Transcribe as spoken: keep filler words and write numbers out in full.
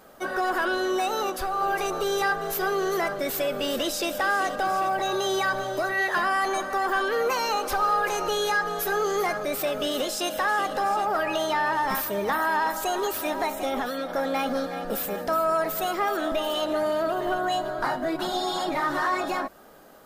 को हमने छोड़ दिया, सुन्नत से भी रिश्ता तोड़ लिया। कुरान को हमने छोड़ दिया, सुन्नत से भी रिश्ता तोड़ लिया। इस्लाम से निस्बत हमको नहीं, इस तौर से हम बेनूर हुए। अब दीन रहा जब